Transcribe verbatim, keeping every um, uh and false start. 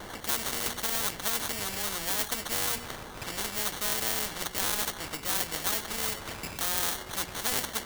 Come to this channel is hosting, you're more than welcome to. If you need more photos, just ask, there's a guide to help you. Uh, it's place to